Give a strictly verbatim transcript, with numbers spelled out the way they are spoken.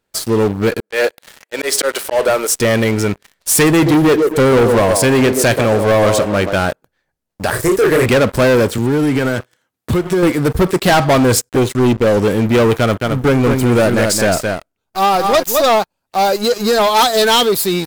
little bit, and they start to fall down the standings, and say they do get third overall, say they get second overall or something like that, I think they're going to get a player that's really going to put the, the put the cap on this this rebuild and be able to kind of kind of bring them through that next step. Uh, let's uh, uh you, you know, I, and obviously